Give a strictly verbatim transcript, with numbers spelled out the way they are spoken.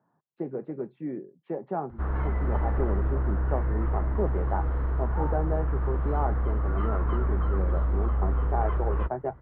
这个这个剧这这样子后期的话，对我的身体造成影响特别大。那不单单是说第二天可能没有精神之类的，可能长期下来之后，我就发现